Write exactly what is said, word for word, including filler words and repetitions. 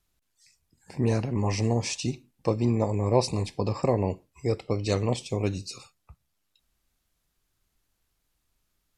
W miarę możności powinno ono rosnąć pod ochroną i odpowiedzialnością rodziców